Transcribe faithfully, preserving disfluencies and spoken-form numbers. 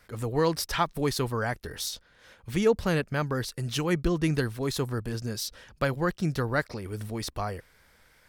of the world's top voiceover actors. VOplanet members enjoy building their voiceover business by working directly with voice buyers.